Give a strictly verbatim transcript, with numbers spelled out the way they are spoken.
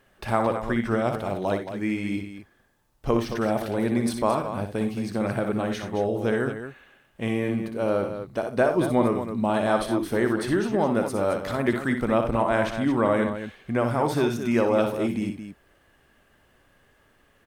talent pre-draft. I like the post-draft landing spot. I think he's going to have a nice role there. And uh, that, that was one of my absolute favorites. Here's one that's uh, kind of creeping up, and I'll ask you, Ryan, you know, how's his D L F A D